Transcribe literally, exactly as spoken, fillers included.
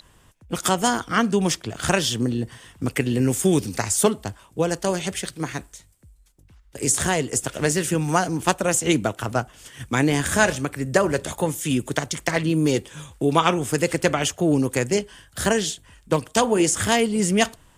القضاء عنده مشكله، خرج من النفوذ نتاع السلطه ولا توا يحبش يخدم حد. رئيس خايل استق... مازال في فتره صعيبه القضاء، معناها خارج مكن الدوله تحكم فيك وتعطيك تعليمات ومعروف هذاك تبع شكون وكذا، خرج دونك توا رئيس خايل لازم يقضي